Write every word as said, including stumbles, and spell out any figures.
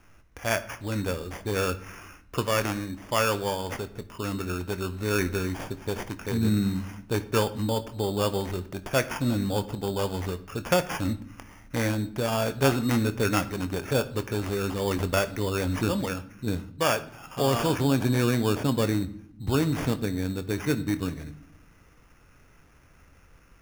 patch windows. They're providing firewalls at the perimeter that are very, very sophisticated. Mm. They've built multiple levels of detection and multiple levels of protection, and uh, it doesn't mean that they're not going to get hit, because there's always a backdoor in somewhere. Yeah. But or uh, social engineering where somebody brings something in that they shouldn't be bringing.